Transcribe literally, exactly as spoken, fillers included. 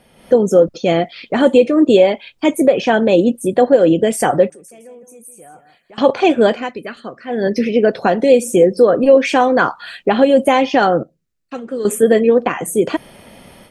动作片，然后《碟中谍》它基本上每一集都会有一个小的主线任务剧情，然后配合它比较好看的呢，就是这个团队协作又烧脑，然后又加上汤姆克鲁斯的那种打戏，它